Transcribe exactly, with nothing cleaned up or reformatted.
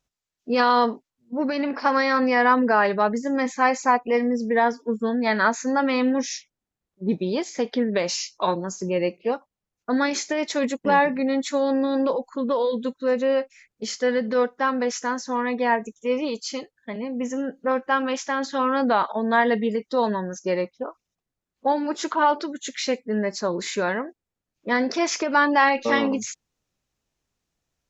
Ya bu benim kanayan yaram galiba. Bizim mesai saatlerimiz biraz uzun. Yani aslında memur gibiyiz. sekiz beş olması gerekiyor. Ama işte Hı çocuklar hı. günün çoğunluğunda okulda oldukları, işte dörtten beşten sonra geldikleri için hani bizim dörtten beşten sonra da onlarla birlikte olmamız gerekiyor. On buçuk altı buçuk şeklinde çalışıyorum. Yani keşke ben de erken Aa, gitsem.